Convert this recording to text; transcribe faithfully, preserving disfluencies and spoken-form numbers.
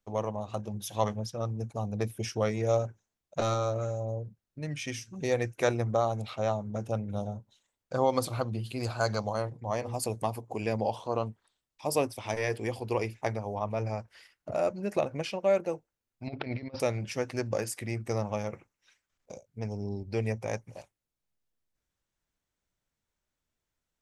بره مع حد من صحابي مثلا، نطلع نلف شوية، آه نمشي شوية، نتكلم بقى عن الحياة عامة. آه، هو مثلا حابب يحكي لي حاجة معينة معينة حصلت معاه في الكلية مؤخرا، حصلت في حياته، ياخد رأيي في حاجة هو عملها. آه بنطلع نتمشى نغير جو. ممكن نجيب مثلا شوية لب آيس كريم كده، نغير من الدنيا بتاعتنا.